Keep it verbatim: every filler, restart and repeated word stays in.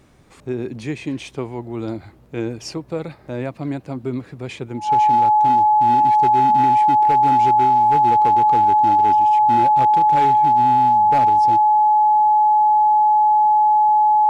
dziesięć to w ogóle super. Ja pamiętam, byłem chyba siedem czy osiem lat temu i wtedy mieliśmy problem, żeby w ogóle kogokolwiek nagrodzić. A tutaj bardzo.